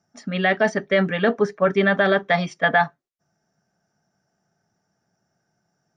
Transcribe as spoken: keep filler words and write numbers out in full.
millega septembri lõpu spordinädalat tähistada.